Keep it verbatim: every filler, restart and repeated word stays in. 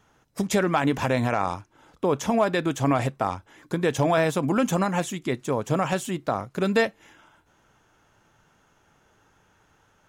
국채를 많이 발행해라. 또 청와대도 전화했다. 근데 전화해서 물론 전화는 할 수 있겠죠. 전화할 수 있다. 그런데